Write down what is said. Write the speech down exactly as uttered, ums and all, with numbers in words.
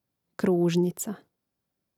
кружница